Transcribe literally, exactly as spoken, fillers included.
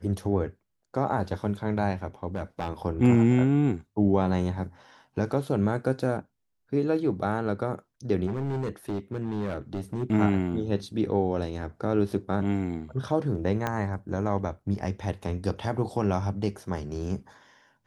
introvert ก็อาจจะค่อนข้างได้ครับเพราะแบบบางคนอืก็อาจจะมกลัวอะไรเงี้ยครับแล้วก็ส่วนมากก็จะเฮ้ยเราอยู่บ้านแล้วก็เดี๋ยวนี้มันมี Netflix มันมีแบบ Disney อื Plus มมี เอช บี โอ อชบีโออะไรเงี้ยครับก็รู้สึกว่าอืมมันเข้าถึงได้ง่ายครับแล้วเราแบบมี iPad กันเกือบแทบทุกคนแล้วครับเด็กสมัยนี้